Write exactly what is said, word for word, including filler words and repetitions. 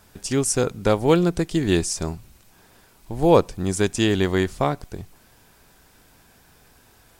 воротился довольно-таки весел. Вот незатейливые факты.